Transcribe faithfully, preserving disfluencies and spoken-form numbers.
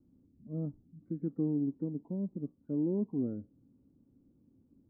Ah, por que que eu tô lutando contra? Você é louco, velho?